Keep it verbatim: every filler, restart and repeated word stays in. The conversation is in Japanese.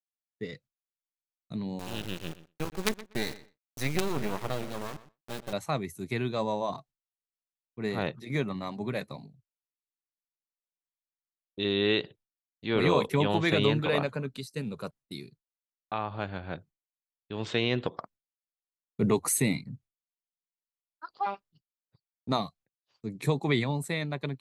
で、あの、うんうんうん。よくべって授業料払う側だからサービス受ける側は、これ、はい。授業料何ぼぐらいやと思う？ええユー要は、ロ京子部が4000どんぐらい円とか。中抜きしてんのかっていう。ああ、はいはいはい。よんせんえんとか。ろくせんえん。なあ、京子部よんせんえん中抜き